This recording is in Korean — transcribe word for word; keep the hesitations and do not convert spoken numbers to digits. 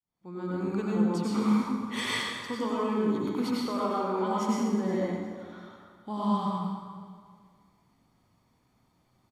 보면 은근 지금 저도 입고 싶더라고요 하시는데 와